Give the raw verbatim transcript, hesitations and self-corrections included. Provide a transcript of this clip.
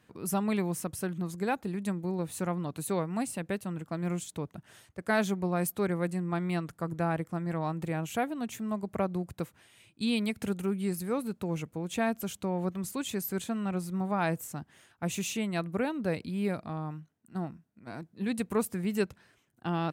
замыливался абсолютно взгляд, и людям было все равно. То есть, ой, Месси, опять он рекламирует что-то. Такая же была история в один момент, когда рекламировал Андрей Аршавин очень много продуктов, и некоторые другие звезды тоже. Получается, что в этом случае совершенно размывается ощущение от бренда, и э, ну, люди просто видят